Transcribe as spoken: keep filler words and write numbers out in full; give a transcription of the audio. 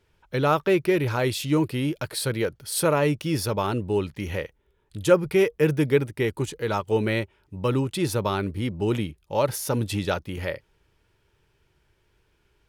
علاقے کے رہائشیوں کی اکثریت سرائیکی زبان بولتی ہے جبکہ ارد گرد کے کچھ علاقوں میں بلوچی زبان بھی بولی اور سمجھی جاتی ہے۔